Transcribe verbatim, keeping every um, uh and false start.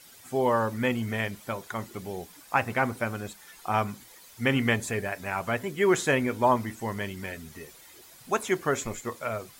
for many men felt comfortable. I think I'm a feminist. Um, many men say that now, but I think you were saying it long before many men did. What's your personal sto- uh,